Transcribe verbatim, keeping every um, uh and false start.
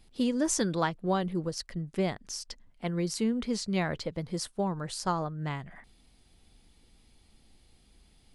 He listened like one who was convinced, and resumed his narrative in his former solemn manner.